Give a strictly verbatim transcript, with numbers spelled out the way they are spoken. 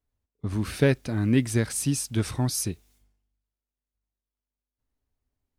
Vous faites un exercice de français.